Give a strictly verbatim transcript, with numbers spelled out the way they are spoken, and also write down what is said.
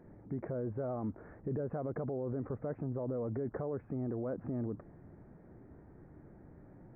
because um, it does have a couple of imperfections, although a good color sand or wet sand would